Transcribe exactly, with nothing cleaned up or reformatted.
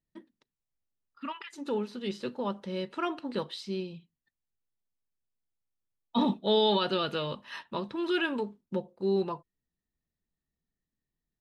그런 게 진짜 올 수도 있을 것 같아. 풀 한 포기 없이. 어, 어, 맞아, 맞아. 막 통조림 먹- 먹고, 막